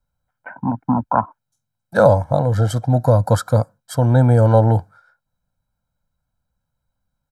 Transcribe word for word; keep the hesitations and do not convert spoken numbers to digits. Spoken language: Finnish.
mut mukaan. Joo, halusin sut mukaan, koska sun nimi on ollut